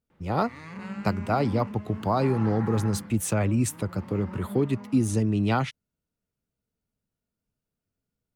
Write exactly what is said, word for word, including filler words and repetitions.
Я? Тогда я покупаю, ну, образно, специалиста, который приходит из-за меня,